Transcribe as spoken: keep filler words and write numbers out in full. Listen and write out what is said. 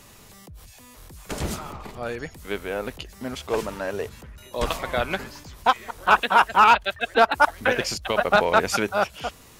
Aivi. Viviallekin. Minus kolme neljä. Oota mä känny. Mietiks se skope pohjas vittu?